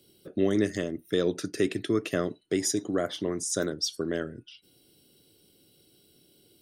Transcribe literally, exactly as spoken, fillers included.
Moynihan failed to take into account basic rational incentives for marriage.